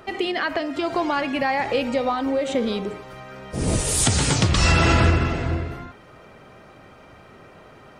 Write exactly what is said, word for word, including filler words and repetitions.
तीन आतंकियों को मार गिराया, एक जवान हुए शहीद।